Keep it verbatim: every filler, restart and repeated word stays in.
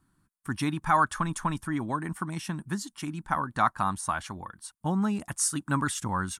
For J D Power twenty twenty-three award information, visit j d power dot com slash awards. Only at Sleep Number stores